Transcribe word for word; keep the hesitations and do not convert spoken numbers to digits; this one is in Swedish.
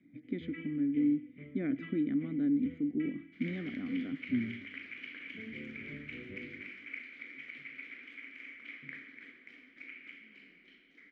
så kommer vi göra ett schema där ni får gå med varandra. Mm.